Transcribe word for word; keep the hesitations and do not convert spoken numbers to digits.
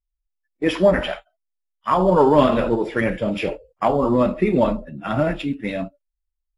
It's wintertime. I want to run that little three hundred ton shovel. I want to run P one at nine hundred G P M